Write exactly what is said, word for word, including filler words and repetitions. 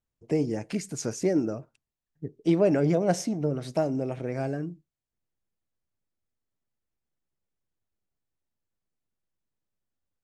botella, ¿qué estás haciendo? Y bueno, y aún así no los dan, no los regalan.